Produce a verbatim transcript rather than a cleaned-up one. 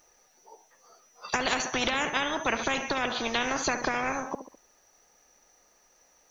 Al aspirar algo perfecto, al final no se acaba